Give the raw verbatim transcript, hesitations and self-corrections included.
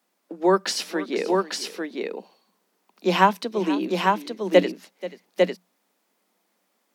works for you. Works for you. You have to believe. You have to believe that it, that it, that it